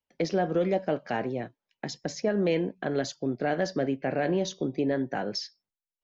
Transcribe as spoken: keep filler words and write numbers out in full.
és la brolla calcària, especialment en les contrades mediterrànies continentals.